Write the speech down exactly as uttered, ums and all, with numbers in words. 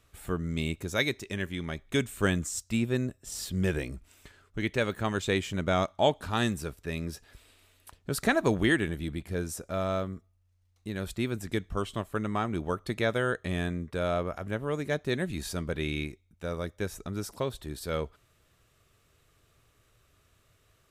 for me because I get to interview my good friend Stephen Smithing. We get to have a conversation about all kinds of things. It was kind of a weird interview because, um, you know, Stephen's a good personal friend of mine. We work together, and uh, I've never really got to interview somebody that like this I'm this close to. So